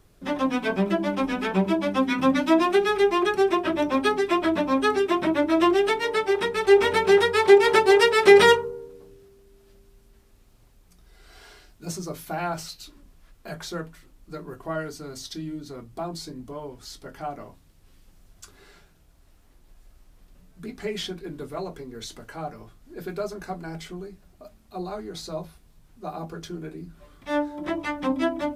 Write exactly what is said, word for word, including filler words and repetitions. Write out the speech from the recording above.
This is a fast excerpt that requires us to use a bouncing bow spiccato. Be patient in developing your spiccato. If it doesn't come naturally, allow yourself the opportunity